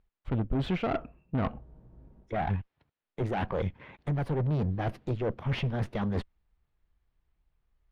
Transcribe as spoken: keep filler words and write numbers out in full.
For the booster shot? No. Yeah, exactly. And that's what I mean. That's if you're pushing us down this